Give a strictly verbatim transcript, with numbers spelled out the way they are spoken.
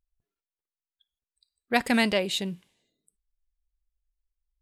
Recommendation.